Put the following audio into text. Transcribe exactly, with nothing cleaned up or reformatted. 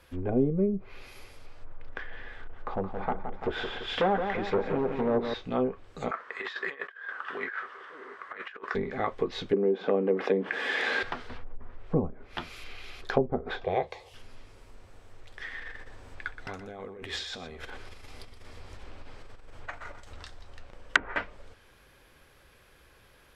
Naming. Compact the stack. Is there anything else? No, that is it. We've made sure the outputs have been reassigned and everything. Right. Compact the stack. And now we're ready to save.